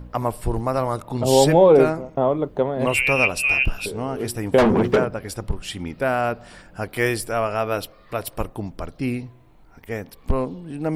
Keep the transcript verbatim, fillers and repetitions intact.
amb el format, amb el concepte nostre de les tapes, no? Aquesta informalitat, aquesta proximitat, aquests, a vegades, plats per compartir, aquests, però una